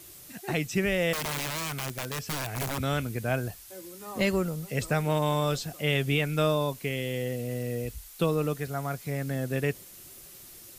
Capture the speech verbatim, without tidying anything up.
Aichibe, alcaldesa, Egunon, ¿qué tal? Egunon. Estamos eh, viendo que todo lo que es la margen eh, derecha